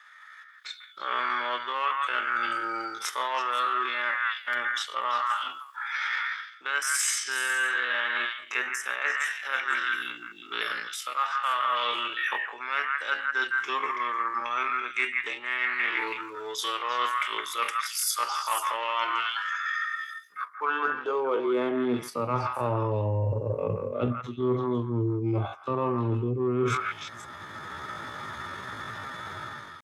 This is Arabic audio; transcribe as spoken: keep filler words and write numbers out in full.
الموضوع كان صعب أوي يعني بصراحة، بس يعني كان ساعتها ال يعني بصراحة الحكومات أدت دور مهم جدًا يعني، والوزارات ووزارة الصحة طبعًا في كل الدول يعني بصراحة أدوا دور محترم ودور.